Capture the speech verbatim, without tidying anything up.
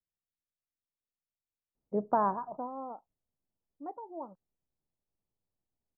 หรือเปล่าก็ไม่ต้องห่วง